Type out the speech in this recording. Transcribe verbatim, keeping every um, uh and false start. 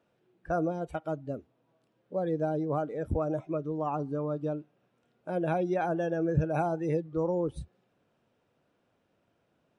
كما تقدم. ولذا أيها الإخوة نحمد الله عز وجل أن هيأ لنا مثل هذه الدروس